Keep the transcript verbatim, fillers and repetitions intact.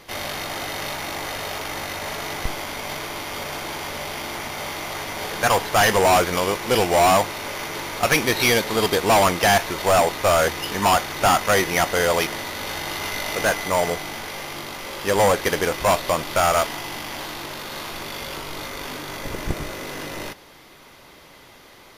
That'll stabilise in a little while. I think this unit's a little bit low on gas as well, so you might start freezing up early, but that's normal. You'll always get a bit of frost on startup.